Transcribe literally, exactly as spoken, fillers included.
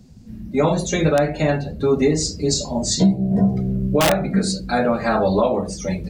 The only string that I can't do this is on C. Why? Because I don't have a lower string.